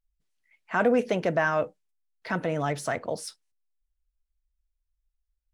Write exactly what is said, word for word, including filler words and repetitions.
How do we think about company life cycles?